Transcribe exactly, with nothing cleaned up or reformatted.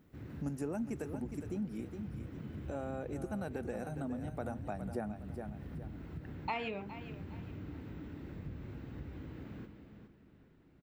Menjelang kita ke Bukit Tinggi, uh, itu kan ada daerah namanya Padang Panjang. Ayo.